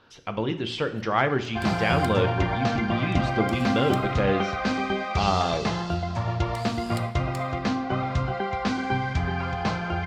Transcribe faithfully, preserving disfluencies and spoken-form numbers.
I believe there's certain drivers you can download where you can use the Wiimote because uh,